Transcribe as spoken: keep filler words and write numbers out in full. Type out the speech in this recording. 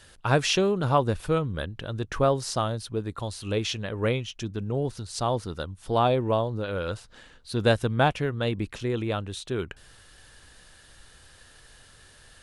I have shown how the firmament and the twelve signs with the constellation arranged to the north and south of them fly round the earth, so that the matter may be clearly understood.